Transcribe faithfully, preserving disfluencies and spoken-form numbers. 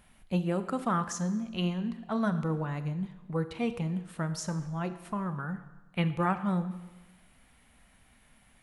A yoke of oxen and a lumber wagon were taken from some white farmer and brought home.